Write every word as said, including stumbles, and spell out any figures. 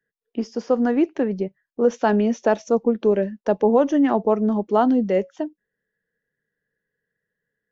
І стосовно відповіді листа Міністерства культури та погодження опорного плану йдеться